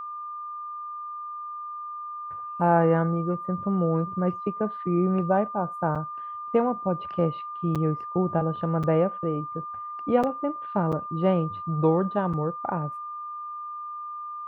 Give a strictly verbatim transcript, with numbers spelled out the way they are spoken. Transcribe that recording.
Ai, amiga, eu sinto muito, mas fica firme, vai passar. Tem uma podcast que eu escuto, ela chama Déia Freitas, e ela sempre fala, gente, dor de amor passa.